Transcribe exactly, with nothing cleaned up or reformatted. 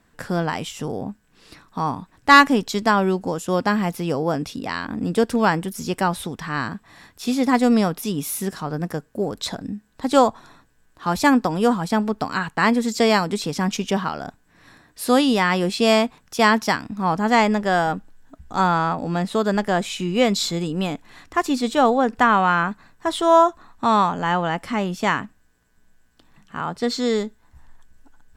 科来说哦，大家可以知道，如果说当孩子有问题啊，你就突然就直接告诉他，其实他就没有自己思考的那个过程，他就好像懂又好像不懂啊，答案就是这样，我就写上去就好了。所以啊，有些家长哦，他在那个呃我们说的那个许愿池里面，他其实就有问到啊，他说哦，来我来看一下，好，这是